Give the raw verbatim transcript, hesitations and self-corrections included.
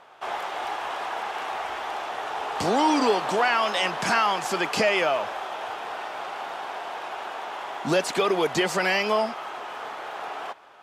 Brutal ground and pound for the K O. Let's go to a different angle.